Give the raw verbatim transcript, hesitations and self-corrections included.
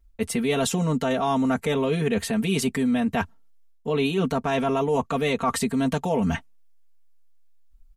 etsi vielä sunnuntai-aamuna kello yhdeksän viisikymmentä, oli iltapäivällä luokka V kaksikymmentäkolme.